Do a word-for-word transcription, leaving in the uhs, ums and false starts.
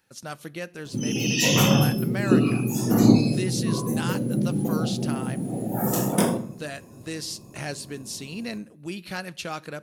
Let's not forget there's maybe an issue in Latin America. This is not the first time that this has been seen, and we kind of chalk it up